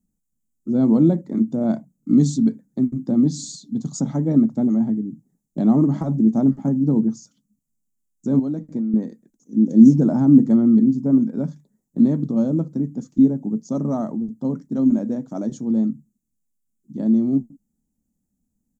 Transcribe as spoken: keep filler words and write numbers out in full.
زي ما بقول لك، انت مش ب... انت مش بتخسر حاجه انك تتعلم اي حاجه جديده. يعني عمر ما حد بيتعلم حاجه جديده وهو بيخسر. زي ما بقول لك ان ال- الميزه الاهم كمان من ان انت تعمل دخل، ان هي بتغير لك طريقه تفكيرك وبتسرع وبتطور كتير قوي من ادائك على اي شغلانه. يعني